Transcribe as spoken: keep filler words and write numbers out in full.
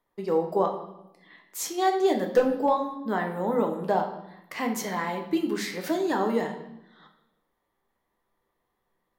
游过。清安殿的灯光暖融融的，看起来并不十分遥远。